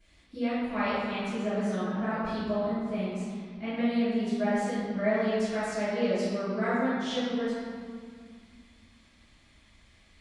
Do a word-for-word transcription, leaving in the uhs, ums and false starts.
He had quiet fancies of his own about people and things, and many of these reticent, rarely expressed ideas were reverent, chivalrous